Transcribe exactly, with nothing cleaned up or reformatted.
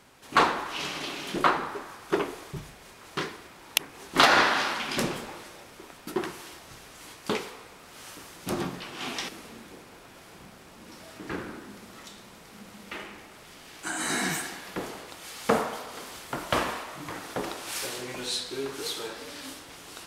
Scoot this way.